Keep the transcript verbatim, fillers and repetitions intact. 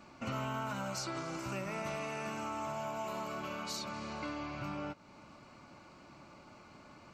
Más